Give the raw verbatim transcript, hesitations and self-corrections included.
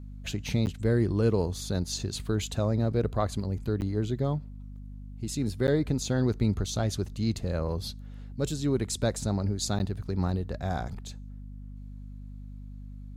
actually changed very little since his first telling of it approximately thirty years ago. He seems very concerned with being precise with details, much as you would expect someone who's scientifically minded to act.